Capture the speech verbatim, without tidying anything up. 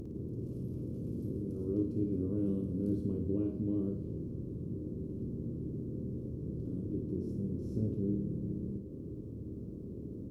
Rotate it around, and there's my black mark. I'll get this thing centered.